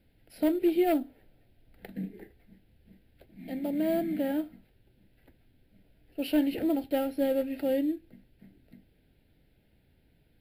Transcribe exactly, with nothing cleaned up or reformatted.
Zombie hier. Enderman, wer? Wahrscheinlich immer noch derselbe wie vorhin.